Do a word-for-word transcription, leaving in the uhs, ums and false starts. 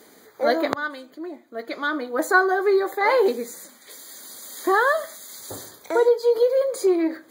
Look at mommy. Come here. Look at mommy. What's all over your face? Huh? What did you get into?